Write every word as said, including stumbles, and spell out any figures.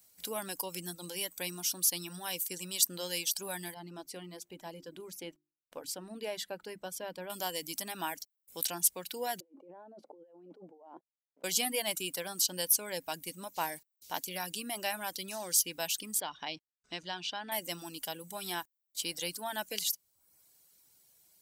Infektuar me COVID nëntëmbëdhjetë prej më shumë se një muaji fillimisht ndodhej i shtruar në reanimacionin e spitalit të Durrësit, por sëmundja i shkaktoi pasoja të rënda dhe ditën e martë u transportua drejt Tiranës ku dhe u intubua. Për gjendjen e tij të rëndë shëndetësore pak ditë më parë, pati reagime nga emra të njohur si Bashkim Sahaj, Mevlan Shanaj dhe Monika Lubonja, që i drejtuan apel